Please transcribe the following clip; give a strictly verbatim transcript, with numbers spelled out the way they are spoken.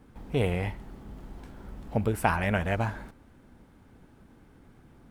เอ๋ผมปรึกษาอะไรหน่อยได้ปะ